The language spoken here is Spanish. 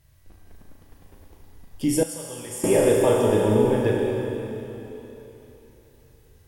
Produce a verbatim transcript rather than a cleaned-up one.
Quizás adolecía de falta de volumen de